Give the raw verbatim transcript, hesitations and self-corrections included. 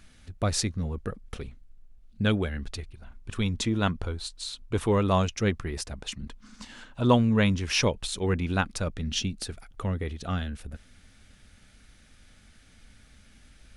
by signal abruptly, nowhere in particular, between two lampposts before a large drapery establishment, a long range of shops already lapped up in sheets of corrugated iron for them.